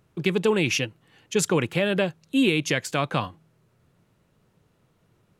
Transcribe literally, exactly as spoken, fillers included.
give a donation. Just go to Canada E H X dot com.